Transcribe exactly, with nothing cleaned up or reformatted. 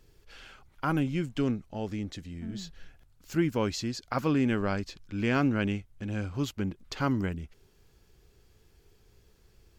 Anna, you've done all the interviews. Mm. Three voices, Evelina Wright, Leanne Rennie and her husband, Tam Rennie.